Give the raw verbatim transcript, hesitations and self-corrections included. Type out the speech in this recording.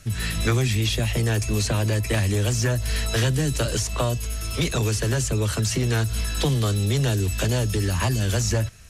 بوجه شاحنات المساعدات لأهل غزة غداة إسقاط مئة وثلاثة وخمسين طنا من القنابل على غزة.